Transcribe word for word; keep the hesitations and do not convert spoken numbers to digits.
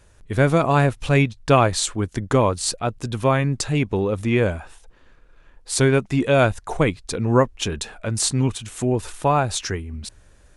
If ever I have played dice with the gods at the divine table of the earth, so that the earth quaked and ruptured and snorted forth fire streams,